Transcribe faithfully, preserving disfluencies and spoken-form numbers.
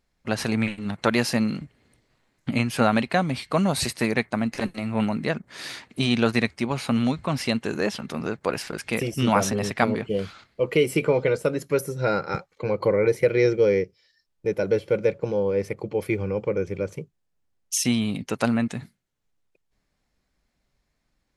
las eliminatorias en, en Sudamérica, México no asiste directamente a ningún mundial. Y los directivos son muy conscientes de eso, entonces por eso es que Sí, sí, no hacen también ese como cambio. que, ok, sí, como que no están dispuestos a, a- como a correr ese riesgo de, de tal vez perder como ese cupo fijo, ¿no? Por decirlo así. Sí, totalmente.